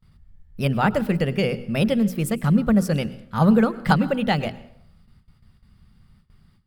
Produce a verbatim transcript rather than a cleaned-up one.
என் water ஃபில்டருக்கு maintenance ஃபீஸை கம்மி பண்ண சொன்னேன், அவங்களும் கம்மி பண்ணிட்டாங்க.